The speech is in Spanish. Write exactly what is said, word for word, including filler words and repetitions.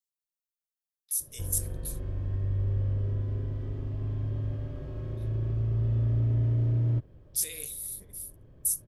Exacto. Sí.